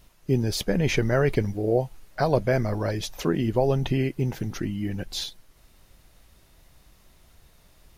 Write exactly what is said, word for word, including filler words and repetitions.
In the Spanish-American War, Alabama raised three volunteer infantry units.